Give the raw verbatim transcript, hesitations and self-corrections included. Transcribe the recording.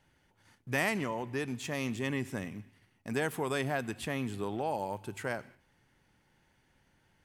Daniel didn't change anything, and therefore they had to change the law to trap